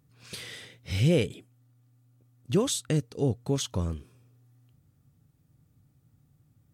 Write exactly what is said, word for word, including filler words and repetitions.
Hei, jos et oo koskaan